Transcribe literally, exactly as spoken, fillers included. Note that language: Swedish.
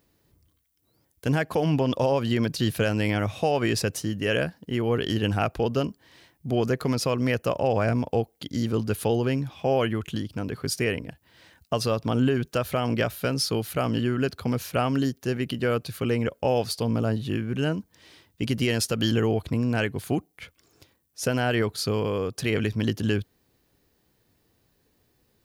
Den här kombon av geometriförändringar har vi ju sett tidigare i år i den här podden. Både Commensal Meta A M och Evil the Following har gjort liknande justeringar. Alltså att man lutar fram gaffeln så framhjulet kommer fram lite, vilket gör att du får längre avstånd mellan hjulen, vilket ger en stabilare åkning när det går fort. Sen är det också trevligt med lite lut